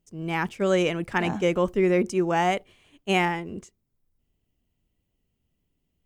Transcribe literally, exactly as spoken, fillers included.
naturally and would kind of yeah. giggle through their duet. And